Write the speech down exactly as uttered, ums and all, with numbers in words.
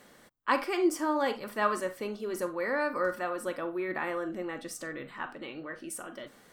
I couldn't tell, like, if that was a thing he was aware of or if that was, like, a weird island thing that just started happening where he saw dead.